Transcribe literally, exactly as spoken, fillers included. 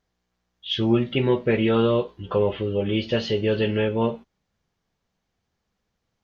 Su último periodo como futbolista se dio de nuevo